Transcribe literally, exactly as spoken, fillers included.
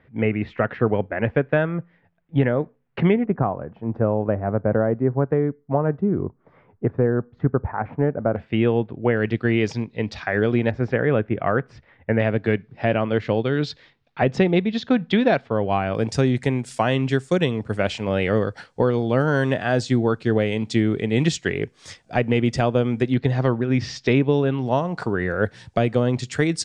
maybe structure will benefit them, you know, community college until they have a better idea of what they want to do. If they're super passionate about a field where a degree isn't entirely necessary, like the arts, and they have a good head on their shoulders, I'd say maybe just go do that for a while until you can find your footing professionally, or or learn as you work your way into an industry. I'd maybe tell them that you can have a really stable and long career by going to trade